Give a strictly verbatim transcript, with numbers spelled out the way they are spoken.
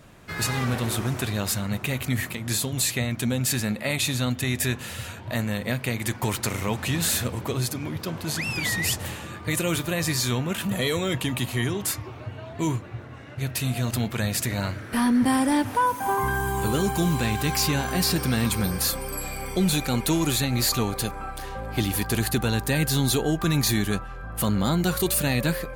We zijn hier met onze winterjas aan. En kijk nu, kijk, de zon schijnt, de mensen zijn ijsjes aan het eten. En uh, ja, kijk, de korte rokjes. Ook wel eens de moeite om te zien, precies. Ga je trouwens op reis deze zomer? Nee, jongen, ik heb geen geld. Oeh, je hebt geen geld om op reis te gaan. Welkom bij Dexia Asset Management. Onze kantoren zijn gesloten. Gelieve terug te bellen tijdens onze openingsuren. Van maandag tot vrijdag